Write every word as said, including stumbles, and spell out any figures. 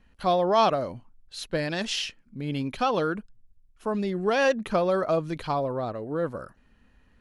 Colorado, Spanish, meaning colored, from the red color of the Colorado River.